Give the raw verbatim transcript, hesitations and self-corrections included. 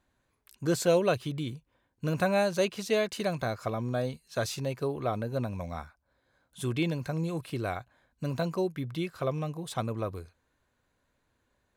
गोसोआव लाखि दि नोंथाङा जायखिजाया थिरांथा खालामनाय जासिनायखौ लानो गोनां नङा, जुदि नोंथांनि उखिला नोंथांखौ बिब्दि खालामनांगौ सानोब्लाबो।